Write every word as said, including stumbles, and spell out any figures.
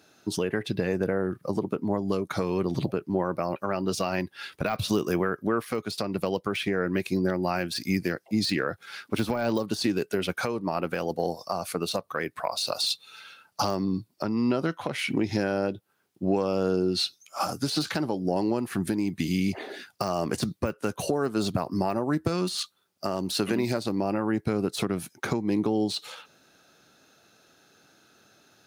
later today that are a little bit more low code, a little bit more about around design. But absolutely, we're we're focused on developers here and making their lives either easier, which is why I love to see that there's a code mod available uh, for this upgrade process. Um, another question we had was, uh, this is kind of a long one from Vinny B. Um, it's a, but the core of it is about monorepos. Um, so Vinny has a monorepo that sort of commingles